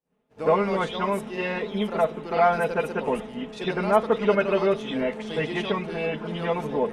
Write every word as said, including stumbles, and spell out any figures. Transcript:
Dolnośląskie infrastrukturalne serce Polski, siedemnastokilometrowy odcinek, sześćdziesiąt milionów złotych.